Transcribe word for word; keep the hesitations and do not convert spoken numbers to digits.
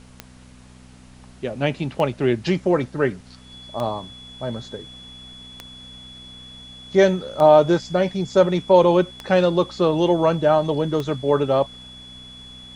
Yeah, nineteen twenty-three, G forty-three. Um, my mistake. Again, uh, this nineteen seventy photo, it kind of looks a little run down. The windows are boarded up.